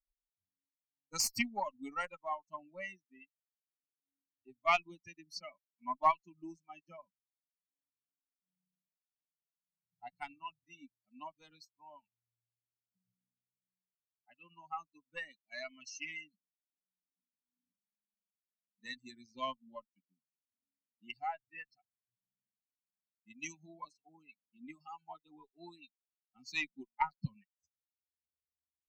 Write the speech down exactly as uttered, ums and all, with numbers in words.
The steward we read about on Wednesday evaluated himself. I'm about to lose my job. I cannot dig. I'm not very strong. I don't know how to beg. I am ashamed. Then he resolved what to do. He had data. He knew who was owing. He knew how much they were owing. And so he could act on it.